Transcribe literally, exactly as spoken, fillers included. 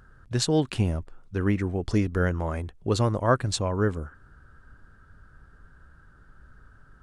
This old camp, the reader will please bear in mind, was on the Arkansas River.